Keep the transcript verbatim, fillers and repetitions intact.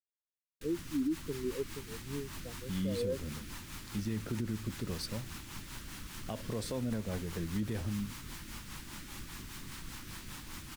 이 이적은 이제 그들을 붙들어서 앞으로 써내려가게 될 위대한